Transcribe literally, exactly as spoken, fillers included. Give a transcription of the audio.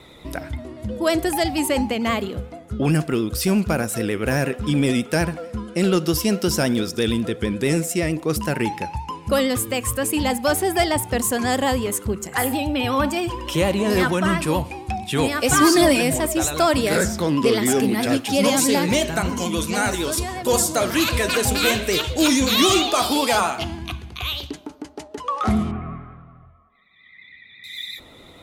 Cuentos del Bicentenario. Una producción para celebrar y meditar en los doscientos años de la independencia en Costa Rica. Con los textos y las voces de las personas radioescuchas. ¿Alguien me oye? ¿Qué haría de bueno yo? Yo. Es una de esas historias de las que nadie quiere hablar. No se metan con los narios. Costa Rica es de su gente. ¡Uy, uy, uy, pajura!